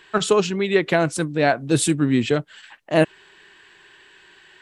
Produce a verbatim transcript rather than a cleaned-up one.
our social media accounts simply at The Superview Show. And